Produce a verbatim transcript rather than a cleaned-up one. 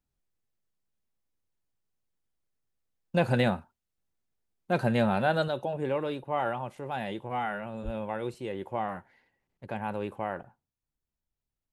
那肯定啊，那肯定啊，那那那光屁溜儿都一块儿，然后吃饭也一块儿，然后呃玩儿游戏也一块儿，那干啥都一块儿的。